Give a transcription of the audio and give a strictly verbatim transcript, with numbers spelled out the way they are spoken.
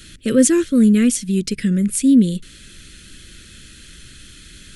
It was awfully nice of you to come and see me.